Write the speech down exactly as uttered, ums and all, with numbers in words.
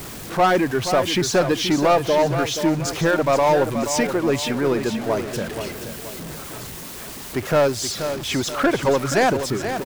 prided herself. She said that she loved all her students, cared about all of them, but secretly she really didn't like Teddy because she was critical of his attitude.